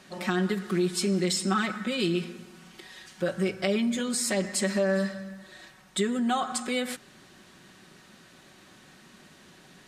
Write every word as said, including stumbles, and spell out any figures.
what kind of greeting this might be. But the angel said to her, "Do not be afraid."